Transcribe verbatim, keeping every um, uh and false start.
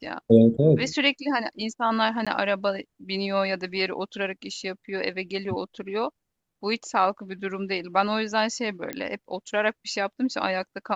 ya. Evet, evet. Ve sürekli hani insanlar hani araba biniyor ya da bir yere oturarak iş yapıyor, eve geliyor oturuyor. Bu hiç sağlıklı bir durum değil. Ben o yüzden şey böyle hep oturarak bir şey yaptığım için ayakta